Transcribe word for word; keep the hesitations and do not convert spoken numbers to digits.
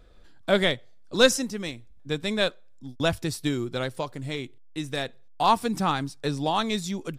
Okay, listen to me. The thing that leftists do that I fucking hate is that oftentimes, as long as you